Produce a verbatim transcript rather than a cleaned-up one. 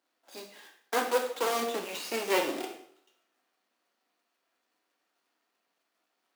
importante du sésamier.